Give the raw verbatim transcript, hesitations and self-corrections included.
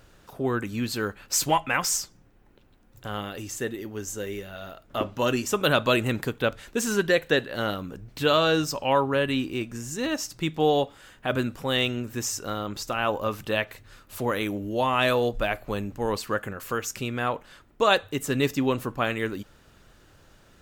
Discord user Swamp Mouse. Uh, he said it was a uh, a buddy, something how Buddy and him cooked up. This is a deck that um, does already exist. People have been playing this um, style of deck for a while, back when Boros Reckoner first came out. But it's a nifty one for Pioneer that